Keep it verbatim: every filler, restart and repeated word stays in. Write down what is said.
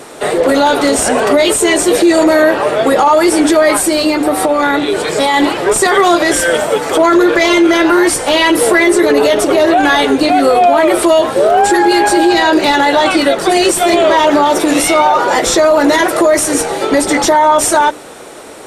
We loved his great sense of humor. We always enjoyed seeing him perform. And several of his former band members and friends are going to get together tonight and give you a wonderful tribute to him. And I'd like you to please think about him all through the show. And that, of course, is Mister Charles Sopp.